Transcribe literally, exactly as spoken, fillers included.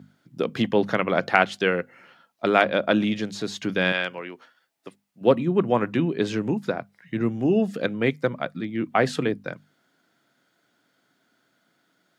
the people kind of attach their alle- allegiances to them, or you. The, what you would want to do is remove that. You remove and make them. You isolate them.